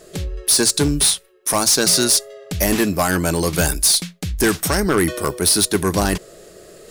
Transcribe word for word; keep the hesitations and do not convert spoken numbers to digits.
systems, processes, and environmental events. Their primary purpose is to provide